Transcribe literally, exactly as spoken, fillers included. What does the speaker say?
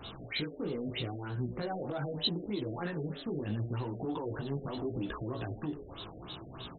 十四年前啊，大家我不知道还记不记得，二零零四年的时候 ，Google 曾经小股比投了百度。